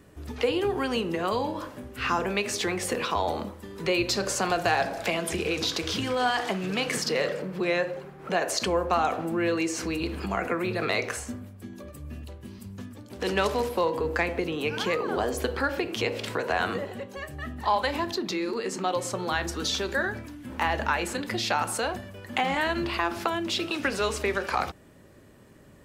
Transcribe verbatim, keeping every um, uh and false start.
They don't really know how to mix drinks at home. They took some of that fancy aged tequila and mixed it with that store-bought really sweet margarita mix. The Novo Fogo Caipirinha kit was the perfect gift for them. All they have to do is muddle some limes with sugar, add ice and cachaça, and have fun shaking Brazil's favorite cocktail.